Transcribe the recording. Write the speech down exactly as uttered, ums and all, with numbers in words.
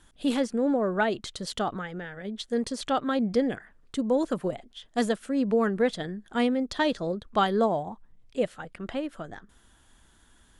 He has no more right to stop my marriage than to stop my dinner, to both of which, as a free-born Briton, I am entitled by law, if I can pay for them.